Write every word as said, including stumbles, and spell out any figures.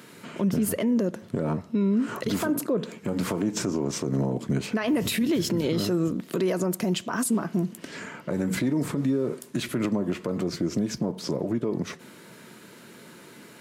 Und wie es endet. Ja. Hm. Ich fand's gut. Ja, und du verrätst ja sowas dann immer auch nicht. Nein, natürlich nicht. Ja. Das würde ja sonst keinen Spaß machen. Eine Empfehlung von dir. Ich bin schon mal gespannt, was wir das nächste Mal, ob es auch wieder um